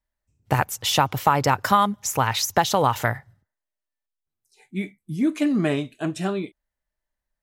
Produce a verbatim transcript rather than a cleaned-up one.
That's shopify.com slash special offer. You, you can make, I'm telling you,